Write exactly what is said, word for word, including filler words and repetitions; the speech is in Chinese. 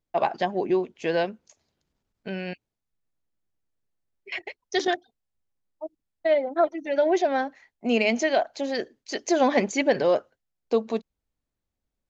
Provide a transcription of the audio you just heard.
道吧？然后我又觉得，嗯，就是对，然后我就觉得为什么你连这个就是这这种很基本的都不